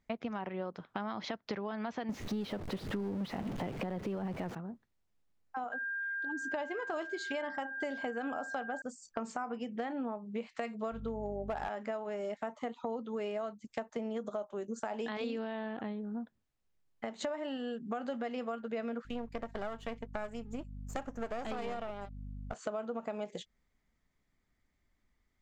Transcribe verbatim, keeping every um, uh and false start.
حياتي مع الرياضة، فاهمة؟ شابتر واحد مثلا سكي، شابتر اتنين مش عارفة كاراتيه، وهكذا بقى. اه لا، بس الكاراتيه ما طولتش فيه. انا خدت الحزام الاصفر بس بس كان صعب جدا، وبيحتاج برضو بقى جو فتح الحوض، ويقعد الكابتن يضغط ويدوس عليكي. أيوة أيوة. بشبه ال... برضو الباليه برضو بيعملوا فيهم كده في الاول شويه التعذيب دي، بس انا كنت بدايه أيوة صغيره يعني، بس برضو ما كملتش.